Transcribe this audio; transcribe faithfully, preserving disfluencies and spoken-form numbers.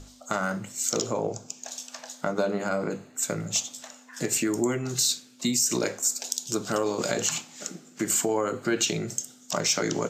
and fill hole, and then you have it finished. If you wouldn't deselect the parallel edge before bridging, I show you what